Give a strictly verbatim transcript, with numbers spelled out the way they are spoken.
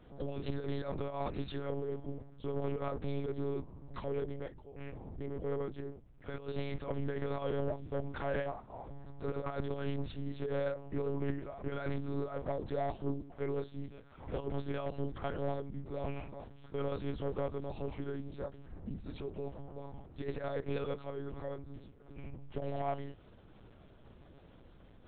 我记得一样的啊，一起来维护。最后就来第一个就是考验你美国，嗯，你们回合金，回合金找你每个导演往分开呀，啊，这个还就会引起一些忧虑了。原来你只是来跑加速回合机，而不是要护开发比方啊，回合机受到真的后续的影响，一直求多福吧。接下来第二个考验就考验自己，嗯，中华民。